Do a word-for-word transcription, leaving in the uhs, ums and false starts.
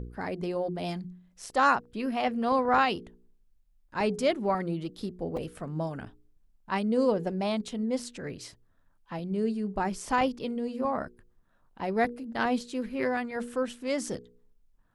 cried the old man. "Stop! You have no right." "I did warn you to keep away from Mona. I knew of the mansion mysteries. I knew you by sight in New York. I recognized you here on your first visit.